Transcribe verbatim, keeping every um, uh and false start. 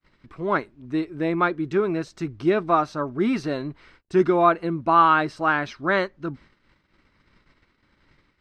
point. They, they might be doing this to give us a reason to go out and buy slash rent the